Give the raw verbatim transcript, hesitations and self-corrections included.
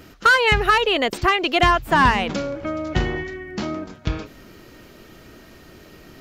Hi, I'm Heidi, and it's time to get outside.